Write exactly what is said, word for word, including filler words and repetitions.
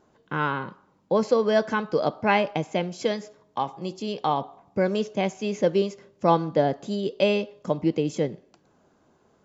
are also welcome to apply exemptions of niche or premise taxi service from the T A computation